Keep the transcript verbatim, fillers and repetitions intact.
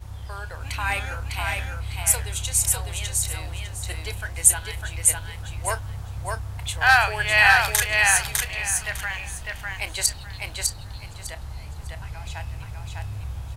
or tiger, tiger. So there's just so there's just so the different designs, different designs. Work, work. Oh yeah, yeah. yeah. You could use different, different. And just and just and just. Oh my gosh, I, my gosh, I.